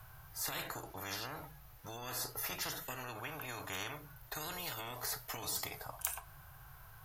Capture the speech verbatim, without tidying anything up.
Psychovision was featured on the video game Tony Hawk's Pro Skater.